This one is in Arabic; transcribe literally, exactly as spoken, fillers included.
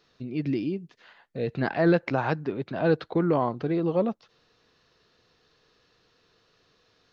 من ايد لايد، اتنقلت لحد اتنقلت كله عن طريق الغلط.